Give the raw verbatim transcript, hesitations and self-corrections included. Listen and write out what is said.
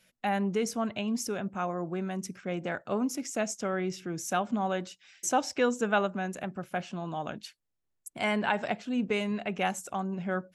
And this one aims to empower women to create their own success stories through self-knowledge, soft skills development, and professional knowledge. And I've actually been a guest on her